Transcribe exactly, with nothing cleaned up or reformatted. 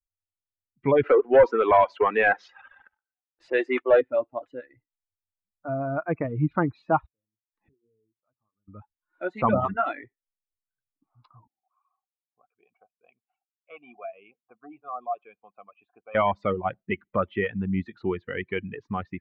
Blofeld was in the last one, yes. So is he Blofeld Part Two? Uh, okay, he's Frank Safin. I can't remember. Oh, is he Doctor No? Oh, that could be interesting. Anyway, the reason I like James Bond so much is because they are so like big budget, and the music's always very good, and it's nicely